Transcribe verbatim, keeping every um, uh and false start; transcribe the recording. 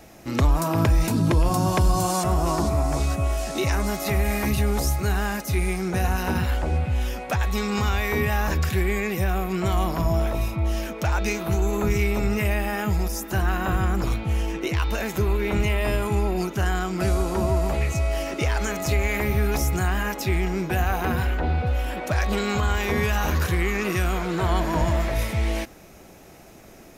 Мой Бог, я надеюсь на Тебя, поднимая крылья вновь, побегу и не устану, я пойду и не утомлюсь. Я надеюсь на Тебя, поднимая крылья вновь.